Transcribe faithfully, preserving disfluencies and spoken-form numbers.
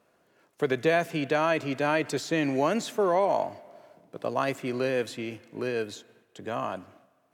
For the death he died, he died to sin once for all, but the life he lives, he lives to God.